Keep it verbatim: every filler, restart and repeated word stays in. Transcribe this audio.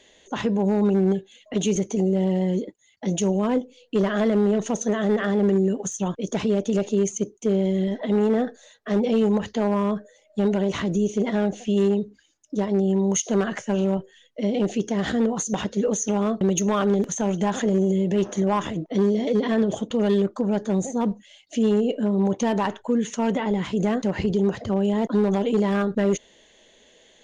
صاحبه من أجهزة الجوال إلى عالم ينفصل عن عالم الأسرة. تحياتي لك يا ست أمينة. عن أي محتوى ينبغي الحديث الآن في يعني مجتمع أكثر انفتاحا، وأصبحت الأسرة مجموعة من الأسر داخل البيت الواحد. الآن الخطورة الكبرى تنصب في متابعة كل فرد على حدة، توحيد المحتويات، النظر إلى ما